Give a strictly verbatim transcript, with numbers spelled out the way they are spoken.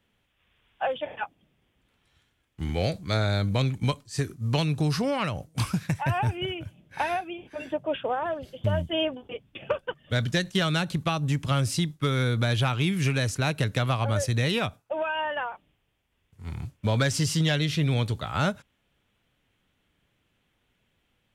Euh, je sais pas. Bon, ben, bande, bon, c'est bande cochon alors. Ah oui, ah oui, comme ce cochon, ah oui, ça c'est... Ben, peut-être qu'il y en a qui partent du principe, euh, ben, j'arrive, je laisse là, quelqu'un va ramasser euh, derrière. Voilà. Bon, ben c'est signalé chez nous en tout cas, hein.